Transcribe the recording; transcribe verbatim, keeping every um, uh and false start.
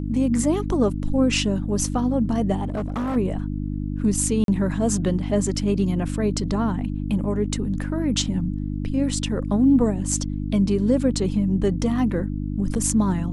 The example of Portia was followed by that of Arya, who, seeing her husband hesitating and afraid to die, in order to encourage him, pierced her own breast and delivered to him the dagger with a smile.